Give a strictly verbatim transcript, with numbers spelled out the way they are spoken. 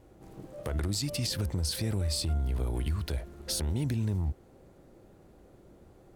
Погрузитесь в атмосферу осеннего уюта с мебельным